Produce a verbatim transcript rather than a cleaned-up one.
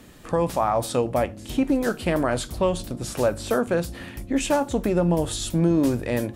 profile, so by keeping your camera as close to the sled surface, your shots will be the most smooth and